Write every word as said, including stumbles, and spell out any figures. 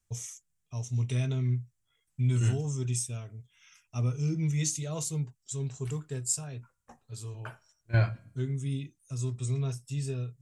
auf, auf modernem Niveau, mhm. würde ich sagen. Aber irgendwie ist die auch so ein, so ein Produkt der Zeit. Also ja. irgendwie, also besonders diese